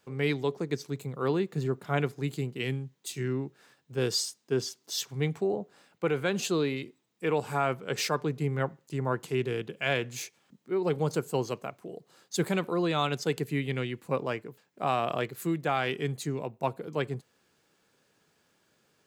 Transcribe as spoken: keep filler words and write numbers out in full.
It may look like it's leaking early because you're kind of leaking into this this swimming pool, but eventually it'll have a sharply demar- demarcated edge, like once it fills up that pool. So kind of early on, it's like if you you know you put like uh like food dye into a bucket, like in